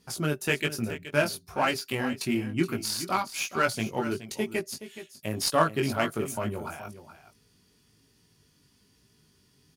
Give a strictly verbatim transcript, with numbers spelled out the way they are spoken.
last minute tickets and the best price guarantee, you can stop stressing over the tickets and start getting hyped for the fun you'll have.